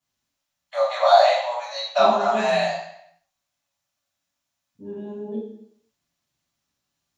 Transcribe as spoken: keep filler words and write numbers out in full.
क्योंकि भाई मूवी देखता हूँ ना मैं। हम्म,